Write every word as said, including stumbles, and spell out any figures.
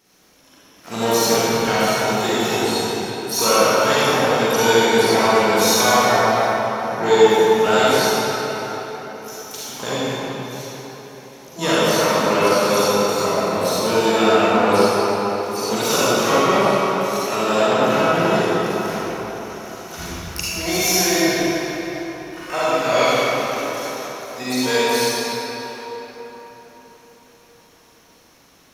The most impactful teachers. So I think what we're doing is having a summer with nice. Okay. Yeah, let's start with the rest. Let's start with the rest. So we'll do that on the rest. So we're going to start with the choker. And then I'm going to do it. We need to uppercut these bits.